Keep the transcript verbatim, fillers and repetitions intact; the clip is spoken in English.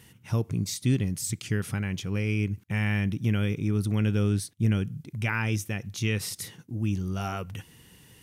helping students secure financial aid. And, you know, it was one of those, you know, guys that just we loved.